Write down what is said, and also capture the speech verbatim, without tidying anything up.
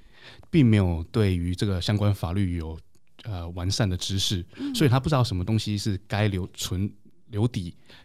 并没有对于这个相关法律有呃完善的知识，所以他不知道什么东西是该留存留底，